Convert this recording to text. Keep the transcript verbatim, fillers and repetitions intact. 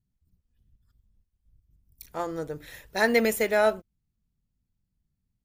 Anladım. Ben de mesela